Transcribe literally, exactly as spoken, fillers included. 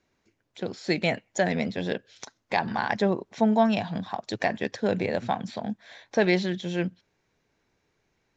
就随便在那边就是干嘛，就风光也很好，就感觉特别的放松，特别是就是